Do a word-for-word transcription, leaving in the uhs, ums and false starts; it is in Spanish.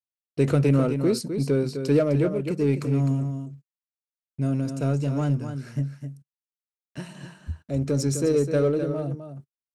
de continuar el quiz. Entonces te llamé yo porque te vi que no, no, no estabas llamando. Entonces eh, te hago la llamada.